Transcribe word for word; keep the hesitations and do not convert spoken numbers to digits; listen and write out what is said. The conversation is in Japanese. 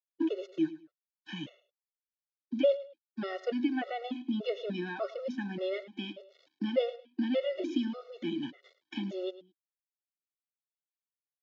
ですよ。はい。で、まあ、それでまたね、人魚姫はお姫様になって、なれ、なれるんですよ、みたいな感じに